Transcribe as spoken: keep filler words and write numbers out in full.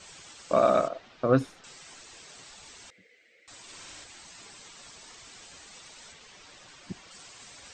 ف... فبس.